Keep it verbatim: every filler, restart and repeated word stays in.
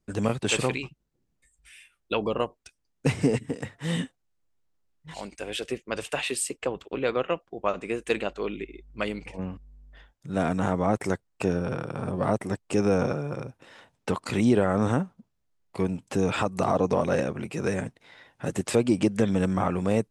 الدماغ فات تشرب؟ فري لو جربت. هو انت يا باشا تف... ما تفتحش السكه وتقول لي اجرب وبعد كده ترجع تقول لي ما يمكن. مم. لا انا هبعت لك هبعت لك كده تقرير عنها. كنت حد عرضه عليا قبل كده يعني. هتتفاجئ جدا من المعلومات